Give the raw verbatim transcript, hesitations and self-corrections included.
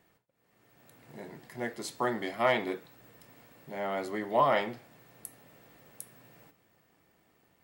and connect the spring behind it. Now as we wind,